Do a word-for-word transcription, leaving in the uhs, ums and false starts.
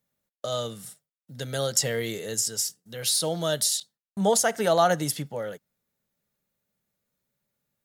of the military is just, there's so much, most likely a lot of these people are like